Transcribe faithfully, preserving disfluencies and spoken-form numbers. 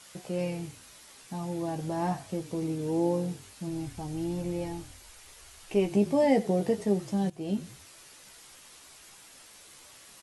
que a jugar básquet, voleibol, con mi familia. ¿Qué tipo de deportes te gustan a ti?